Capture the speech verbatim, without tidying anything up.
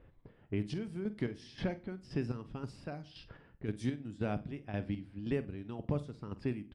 Et Dieu veut que chacun de ses enfants sache que Dieu nous a appelés à vivre libres et non pas se sentir